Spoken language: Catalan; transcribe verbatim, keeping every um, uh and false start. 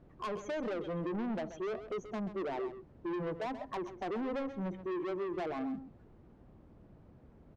El seu règim d'inundació és temporal, limitat als períodes més plujosos de l'any.